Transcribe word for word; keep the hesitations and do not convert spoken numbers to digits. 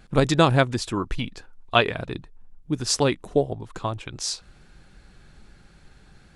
If I did not have this to repeat, I added, with a slight qualm of conscience.